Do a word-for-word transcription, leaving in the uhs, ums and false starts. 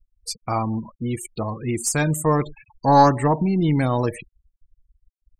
um, eve dot eve sanford, or drop me an email if